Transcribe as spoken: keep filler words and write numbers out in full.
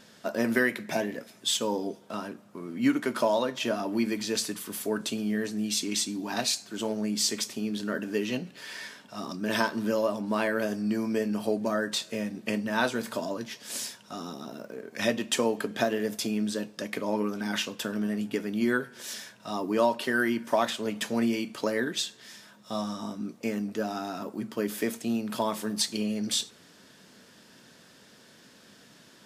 and very competitive. So uh, Utica College, uh, we've existed for fourteen years in the E C A C West. There's only six teams in our division. Uh, Manhattanville, Elmira, Newman, Hobart, and, and Nazareth College. Uh, head-to-toe competitive teams that, that could all go to the national tournament any given year. Uh, we all carry approximately twenty-eight players, um, and uh, we play fifteen conference games.